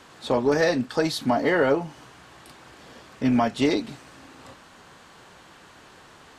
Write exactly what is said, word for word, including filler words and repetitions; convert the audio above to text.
So I'll go ahead and place my arrow in my jig.